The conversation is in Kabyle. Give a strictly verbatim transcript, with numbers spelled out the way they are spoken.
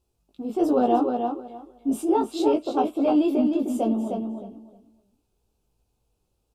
Di tazwara nesla ciṭ ɣef tlellit n tutsa-nwen.